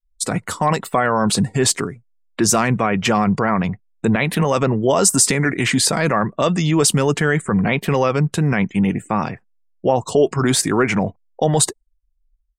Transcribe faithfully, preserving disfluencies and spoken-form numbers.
iconic firearms in history. Designed by John Browning, the nineteen eleven was the standard issue sidearm of the U S military from nineteen eleven to nineteen eighty-five. While Colt produced the original, almost